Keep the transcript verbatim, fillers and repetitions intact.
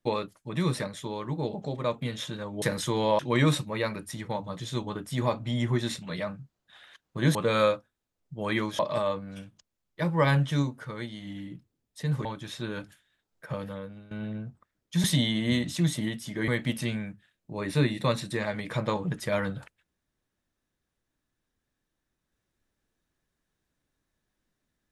我我就想说，如果我过不到面试呢，我想说我有什么样的计划吗？就是我的计划 B 会是什么样？我就我的我有嗯，要不然就可以先回，就是可能就是休息休息几个月，因为毕竟我这一段时间还没看到我的家人的。